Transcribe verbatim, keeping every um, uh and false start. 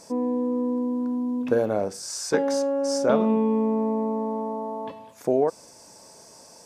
Then a six, seven, four,